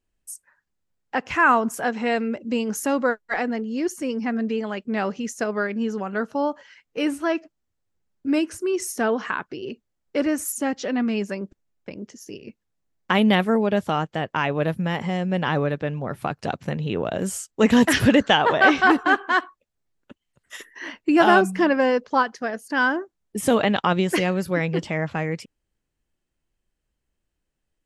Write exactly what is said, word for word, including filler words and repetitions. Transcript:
accounts of him being sober, and then you seeing him and being like, no, he's sober and he's wonderful, is like, makes me so happy. It is such an amazing thing to see. I never would have thought that I would have met him and I would have been more fucked up than he was. Like, let's put it that way. Yeah, that um, was kind of a plot twist, huh? So, and obviously I was wearing a Terrifier t-